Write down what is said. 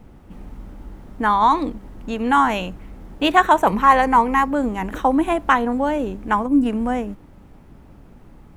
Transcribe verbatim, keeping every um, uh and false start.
น้องยิ้มหน่อยนี่ถ้าเขาสัมภาษณ์แล้วน้องหน้าบึ้งงั้นเขาไม่ให้ไปนะเว้ยน้องต้องยิ้มเว้ย